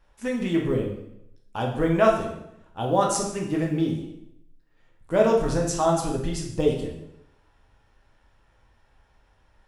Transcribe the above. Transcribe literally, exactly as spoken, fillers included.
Thing do you bring? I bring nothing. I want something given me. Gretel presents Hans with a piece of bacon.